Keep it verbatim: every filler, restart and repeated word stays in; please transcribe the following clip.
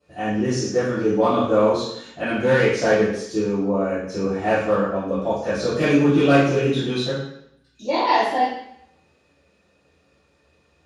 And Liz is definitely one of those, and I'm very excited to uh, to have her on the podcast. So Kelly, would you like to introduce her? Yes, I